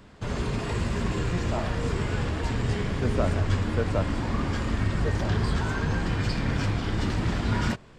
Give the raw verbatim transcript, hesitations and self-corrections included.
C'est ça, c'est ça. C'est ça.